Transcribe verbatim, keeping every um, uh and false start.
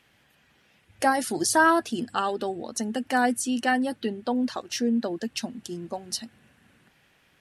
介乎沙田坳道和正德街之間一段東頭村道的重建工程